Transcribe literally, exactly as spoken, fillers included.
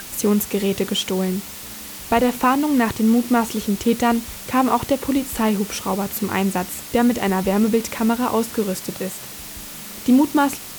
Aktionsgeräte gestohlen. Bei der Fahndung nach den mutmaßlichen Tätern kam auch der Polizeihubschrauber zum Einsatz, der mit einer Wärmebildkamera ausgerüstet ist. Die mutmaßlichen